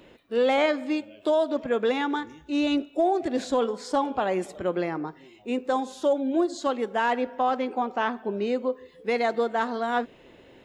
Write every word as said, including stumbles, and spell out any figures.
leve todo o problema e encontre solução para esse problema. Então, sou muito solidária e podem contar comigo, vereador Darlan.